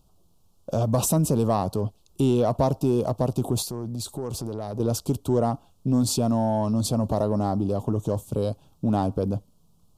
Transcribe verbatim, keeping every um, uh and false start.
eh, abbastanza elevato, e a parte, a parte questo discorso della, della scrittura non siano, non siano paragonabili a quello che offre un iPad.